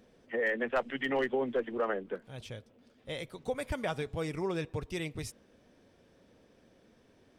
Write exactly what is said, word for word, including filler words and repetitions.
eh, ne sa più di noi Conte sicuramente. Eh certo. E come è cambiato poi il ruolo del portiere in questi